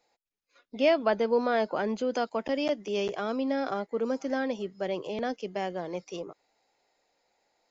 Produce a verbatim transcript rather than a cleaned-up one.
ގެއަށް ވަދެވުމާއެކު އަންޖޫދާ ކޮޓަރިއަށް ދިޔައީ އާމިނާއާ ކުރުމަތިލާނެ ހިތްވަރެއް އޭނާ ކިބައިގައި ނެތީމަ